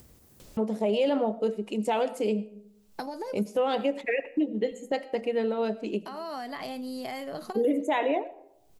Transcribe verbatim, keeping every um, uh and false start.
متخيله موقفك، انت عملتي ايه؟ أه والله انت بص. طبعا اكيد حركتي وفضلتي ساكته كده اللي هو في ايه. اه لا يعني آه، خلاص. قلبتي عليها؟